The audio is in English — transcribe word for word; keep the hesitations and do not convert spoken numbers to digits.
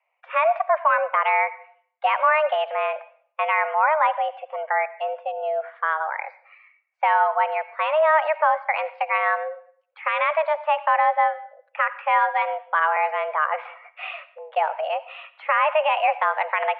tend to perform better, get more engagement, and are more likely to convert into new followers. So when you're planning out your post for Instagram, try not to just take photos of cocktails and flowers and dogs. Guilty. Try to get yourself in front of the